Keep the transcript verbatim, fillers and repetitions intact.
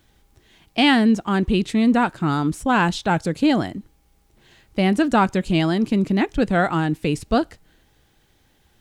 and on patreon.com slash Doctor Kaelin. Fans of Doctor Kaelin can connect with her on Facebook,